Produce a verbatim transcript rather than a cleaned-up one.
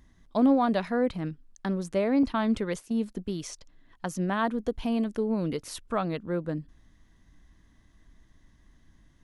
Onawandah heard him, and was there in time to receive the beast, as mad with the pain of the wound it sprung at Reuben.